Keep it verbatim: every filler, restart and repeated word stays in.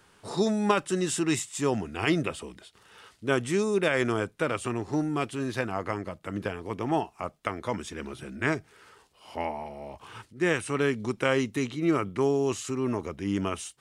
粉末にする必要もないんだそうです。だから従来のやったらその粉末にせなあかんかったみたいなこともあったんかもしれませんね。はあ、でそれ具体的にはどうするのかと言います